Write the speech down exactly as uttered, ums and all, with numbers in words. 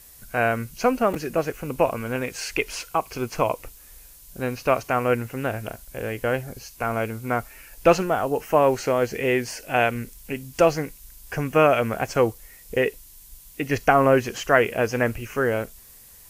Um, sometimes it does it from the bottom and then it skips up to the top and then starts downloading from there. No, there you go, it's downloading from now. Doesn't matter what file size it is, um, it doesn't convert them at all. It it just downloads it straight as an M P three.